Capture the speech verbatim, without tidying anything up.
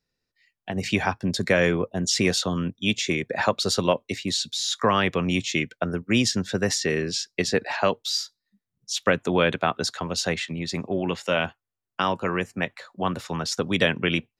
And if you happen to go and see us on YouTube, it helps us a lot if you subscribe on YouTube. And the reason for this is, is it helps spread the word about this conversation using all of the algorithmic wonderfulness that we don't really